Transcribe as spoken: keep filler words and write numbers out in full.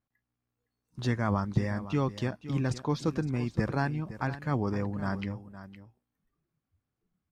Llegaban de Antioquía y las costas del Mediterráneo al cabo de un año.